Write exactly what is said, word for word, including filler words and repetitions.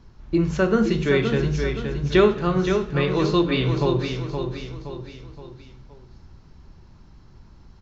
In certain situations, jail terms may also be imposed.